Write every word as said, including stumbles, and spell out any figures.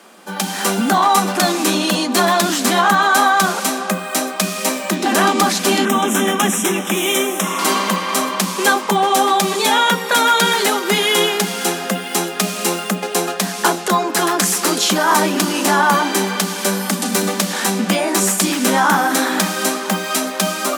Нотами дождя, ромашки, розы, васильки напомнят о любви, о том, как скучаю я без тебя.